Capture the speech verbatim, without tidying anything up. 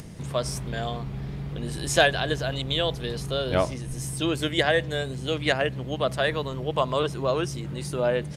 fast mehr. Und es ist halt alles animiert, weißt du? Ja. Das ist so, so wie halt eine, so wie halt ein Roboter Tiger oder ein Roboter Maus aussieht. Nicht so halt